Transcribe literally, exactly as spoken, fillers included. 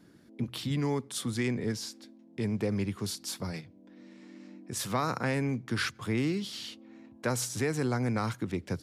im Kino zu sehen ist in Der Medikus zwei. Es war ein Gespräch, das sehr, sehr lange nachgewirkt hat.